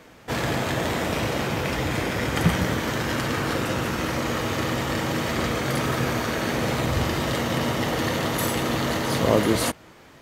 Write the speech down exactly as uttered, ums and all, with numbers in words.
So I'll just